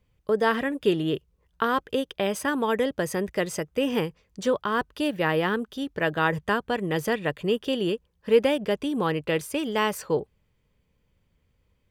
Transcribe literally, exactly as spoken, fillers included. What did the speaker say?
उदाहरण के लिए, आप एक ऐसा मॉडल पसंद कर सकते हैं जो आपके व्यायाम की प्रगाढ़ता पर नज़र रखने के लिए हृदय गति मॉनिटर से लैस हो।